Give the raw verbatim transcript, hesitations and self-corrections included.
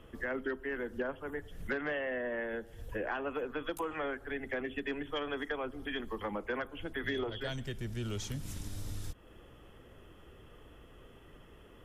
οι οποίοι είναι διάφανοι. Δεν, ε, ε, αλλά δεν δε, δε μπορεί να κρίνει κανείς, γιατί εμείς τώρα ανεβήκαμε μαζί με τον Γενικό Γραμματέα να ακούσουμε τη δήλωση. Να κάνει και τη δήλωση.